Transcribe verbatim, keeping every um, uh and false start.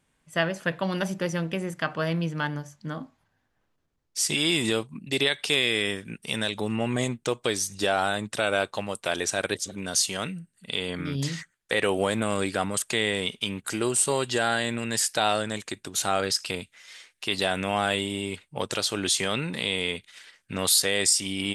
¿sabes? Fue como una situación que se escapó de mis manos, ¿no? Sí, yo diría que en algún momento pues ya entrará como tal esa resignación, em, Sí, pero bueno, digamos que incluso ya en un estado en el que tú sabes que, que ya no hay otra solución, eh, no sé si